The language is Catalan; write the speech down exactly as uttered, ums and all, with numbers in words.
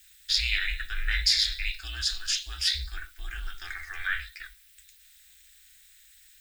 Hi ha dependències agrícoles a les quals s'incorpora la torre romànica.